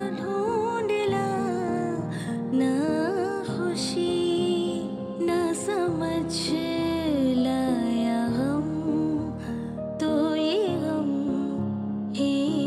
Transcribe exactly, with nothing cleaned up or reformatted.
ढूंढला ना खुशी ना समझ लाया हम तो ये हम ही